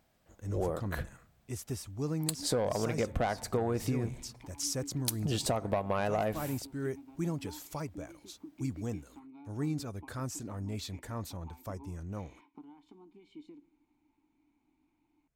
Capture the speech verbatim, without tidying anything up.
work. It's this willingness. So I'm gonna get practical with you. That sets Marines. Just talk about my life. Fighting spirit. We don't just fight battles; we win them. Marines are the constant our nation counts on to fight the unknown.